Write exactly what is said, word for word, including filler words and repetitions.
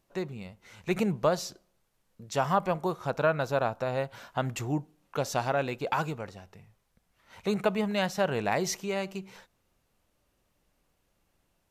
بھی ہیں، لیکن بس جہاں پہ ہم کو خطرہ نظر آتا ہے ہم جھوٹ کا سہارا لے کے آگے بڑھ جاتے ہیں. لیکن کبھی ہم نے ایسا ریلائز کیا ہے کہ